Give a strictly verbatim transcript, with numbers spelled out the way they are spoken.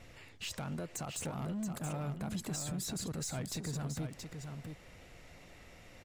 Standardsatz lang. Äh, darf ich das Süßes oder Salziges anbieten?